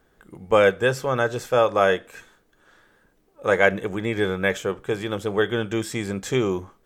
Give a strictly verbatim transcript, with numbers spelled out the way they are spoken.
But this one, I just felt like like I we needed an extra because you know what I'm saying we're gonna do season two,